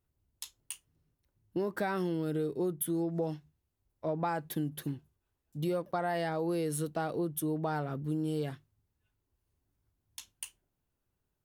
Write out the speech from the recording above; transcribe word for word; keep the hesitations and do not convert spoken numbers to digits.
Nwoke ahụ nwere otu ụgbọ ọgbatumtum, diọkpara ya wee zụta otu ụgbọala bunye ya.